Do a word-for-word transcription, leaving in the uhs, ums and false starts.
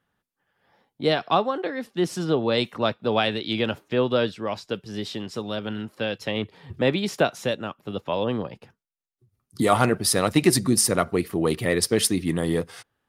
Yeah, I wonder if this is a week like the way that you're going to fill those roster positions eleven and thirteen. Maybe you start setting up for the following week. Yeah, one hundred percent. I think it's a good setup week for week eight, especially if you know you're